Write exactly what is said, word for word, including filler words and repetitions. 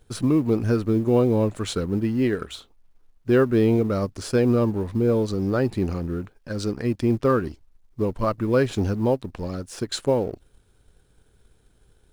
This movement has been going on for seventy years, there being about the same number of mills in nineteen hundred as in eighteen thirty, though population had multiplied sixfold.